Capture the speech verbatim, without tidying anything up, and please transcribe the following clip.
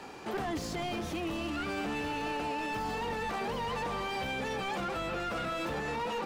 Προσέχει.